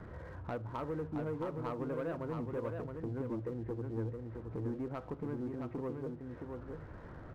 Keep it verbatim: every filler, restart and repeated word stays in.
আর ভাগ হলে কি হয়, ভাগ হলে পরে আমাদের নিচে বসে, আমাদের দুইটা নিচে বসে যাবে। দুই দিয়ে ভাগ করতে হলে দুই নিচে বসবে, নিচে বসবে।